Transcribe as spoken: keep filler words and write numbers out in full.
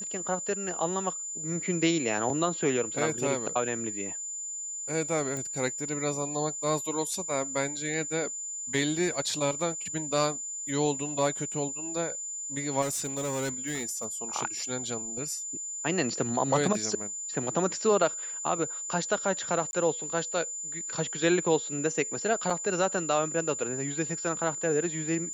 karakterini anlamak mümkün değil yani. Ondan söylüyorum sana Evet bilerek abi. daha önemli diye. Evet abi, evet, karakteri biraz anlamak daha zor olsa da bence yine de belli açılardan kimin daha iyi olduğunu, daha kötü olduğunu da bir varsayımlara varabiliyor insan. Sonuçta A- düşünen canlılarız. Aynen işte ma- Öyle matematik diyeceğim ben. işte matematiksel olarak abi kaçta kaç karakter olsun, kaçta gü- kaç güzellik olsun desek mesela karakteri zaten daha ön planda oturur. Mesela yüzde seksen karakter deriz, yüzde yirmi